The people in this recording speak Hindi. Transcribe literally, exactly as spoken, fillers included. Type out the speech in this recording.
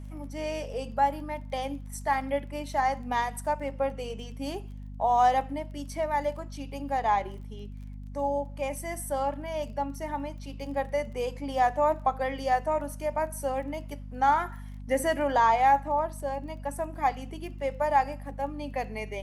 मुझे एक बारी मैं टेंथ स्टैंडर्ड के शायद मैथ्स का पेपर दे रही थी और अपने पीछे वाले को चीटिंग करा रही थी। तो कैसे सर ने एकदम से हमें चीटिंग करते देख लिया था और पकड़ लिया था, और उसके बाद सर ने कितना जैसे रुलाया था, और सर ने कसम खा ली थी कि पेपर आगे ख़त्म नहीं करने देंगे।